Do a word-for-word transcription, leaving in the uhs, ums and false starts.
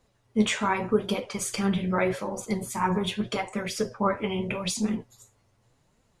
The tribe would get discounted rifles and Savage would get their support and endorsement.